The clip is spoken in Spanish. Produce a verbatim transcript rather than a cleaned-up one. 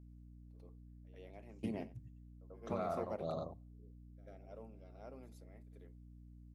allá en Argentina. Claro, claro. Ganaron, ganaron el semestre.